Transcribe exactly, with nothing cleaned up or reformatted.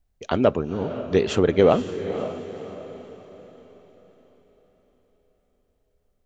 Anda, pues no. ¿De, sobre qué va?